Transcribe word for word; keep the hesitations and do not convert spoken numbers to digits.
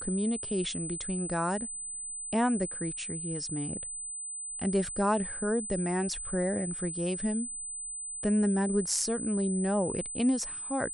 communication between God and the creature he has made. And if God heard the man's prayer and forgave him, then the man would certainly know it in his heart